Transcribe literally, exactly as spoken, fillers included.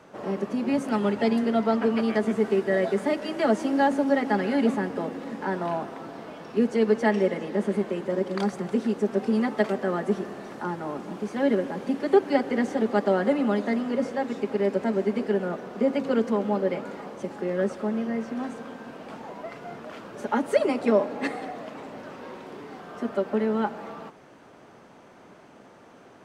えー、と ティービーエス のモニタリングの番組に出させていただいて、最近ではシンガーソングライターのゆうりさんとあの YouTube チャンネルに出させていただきました。ぜひちょっと気になった方はぜひあの見て調べればいいかな。 TikTok やってらっしゃる方はルミモニタリングで調べてくれると多分出てくるの出てくると思うので、チェックよろしくお願いします。暑いね今日ちょっとこれは